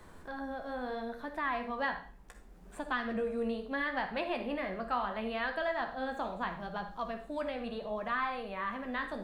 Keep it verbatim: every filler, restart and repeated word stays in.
เออเออเข้าใจเพราะแบบสไตล์มันดูยูนิคมากแบบไม่เห็นที่ไหนมาก่อนอะไรเงี้ยก็เลยแบบเออสงสัยเผื่อแบบเอาไปพูดในวิดีโอได้อะไรเงี้ยให้มันน่าสน